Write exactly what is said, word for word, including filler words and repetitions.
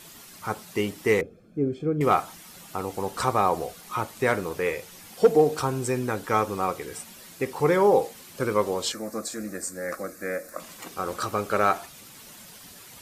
貼っていて、で、後ろには、あの、このカバーも貼ってあるので、ほぼ完全なガードなわけです。で、これを、例えばこう仕事中にですね、こうやって、あの、カバンから